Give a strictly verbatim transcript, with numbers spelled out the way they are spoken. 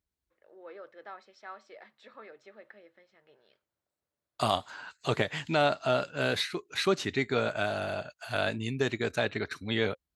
我有得到一些消息，之后有机会可以分享给您。啊 ，OK， 那呃呃说说起这个呃呃您的这个在这个从业